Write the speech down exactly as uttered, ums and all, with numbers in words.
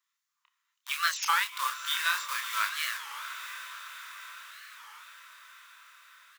You must try tortillas while you are here.